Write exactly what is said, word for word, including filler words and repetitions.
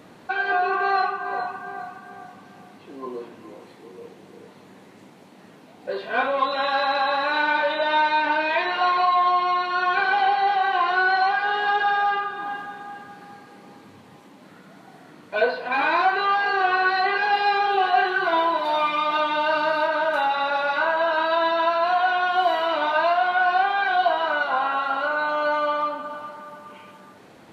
أشهد أن لا إله إلا الله أشهد أن لا إله إلا الله